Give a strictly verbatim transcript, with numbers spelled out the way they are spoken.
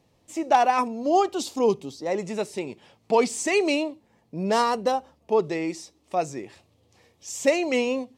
se dará muitos frutos. E aí ele diz assim, pois sem mim nada podeis fazer. Sem mim